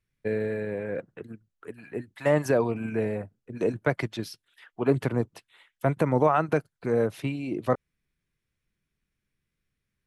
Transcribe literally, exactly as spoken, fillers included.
البلانز او الباكجز والانترنت. فانت الموضوع عندك آه، في